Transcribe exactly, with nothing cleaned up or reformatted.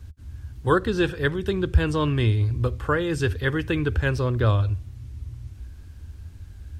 Work as if everything depends on me, but pray as if everything depends on God.